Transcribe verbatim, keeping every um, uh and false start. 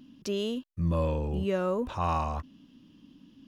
D. Mo. Yo. Pa.